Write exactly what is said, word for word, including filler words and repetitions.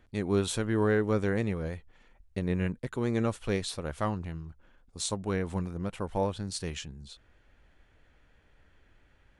It was February weather anyway, and in an echoing enough place that I found him, the subway of one of the metropolitan stations.